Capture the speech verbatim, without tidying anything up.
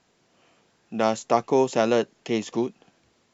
Does Taco Salad Taste Good